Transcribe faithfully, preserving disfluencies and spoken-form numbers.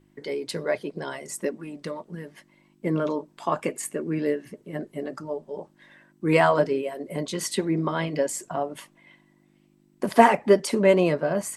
day to recognize that we don't live in little pockets, that we live in, in a global reality, and, and just to remind us of the fact that too many of us